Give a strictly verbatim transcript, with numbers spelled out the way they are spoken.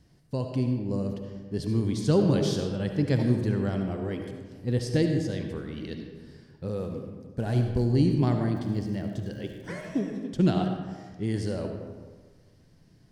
fucking loved this movie so much so that I think I've moved it around in my ranking. It has stayed the same for Ian. Um, but I believe my ranking is now today, tonight, is uh,